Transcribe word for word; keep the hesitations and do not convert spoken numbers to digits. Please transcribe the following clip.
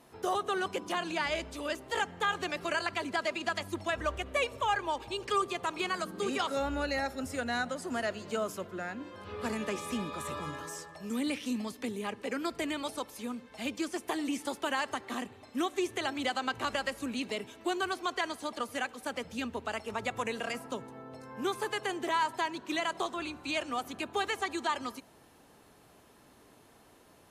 Todo lo que Charlie ha hecho es tratar de mejorar la calidad de vida de su pueblo, que te informo, incluye también a los tuyos. ¿Y cómo le ha funcionado su maravilloso plan? cuarenta y cinco segundos. No elegimos pelear, pero no tenemos opción. Ellos están listos para atacar. ¿No viste la mirada macabra de su líder? Cuando nos mate a nosotros será cosa de tiempo para que vaya por el resto. No se detendrá hasta aniquilar a todo el infierno, así que puedes ayudarnos y...